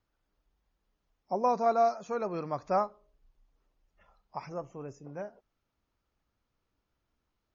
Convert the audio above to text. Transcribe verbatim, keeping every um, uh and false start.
Allah-u Teala şöyle buyurmakta Ahzab suresinde